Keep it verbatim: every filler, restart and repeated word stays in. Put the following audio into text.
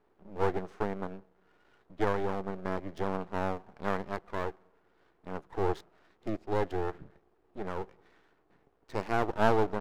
Morgan Freeman, Gary Oldman, Maggie Gyllenhaal, Aaron Eckhart, and of course Heath Ledger. You know, to have all of them